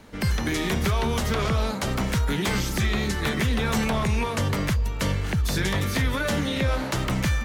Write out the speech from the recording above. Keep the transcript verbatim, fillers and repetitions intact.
И до утра не жди меня, мама, среди вранья.